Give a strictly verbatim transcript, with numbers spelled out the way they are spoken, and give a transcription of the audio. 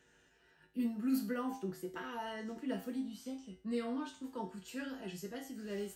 une blouse blanche, donc c'est pas non plus la folie du siècle. Néanmoins, je trouve qu'en couture, je sais pas si vous avez